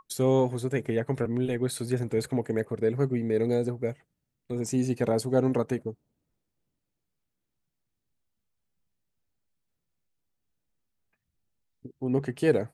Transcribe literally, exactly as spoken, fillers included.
Justo, justo te quería comprarme un Lego estos días, entonces como que me acordé del juego y me dieron ganas de jugar. No sé si, si querrás jugar un ratico. Uno que quiera.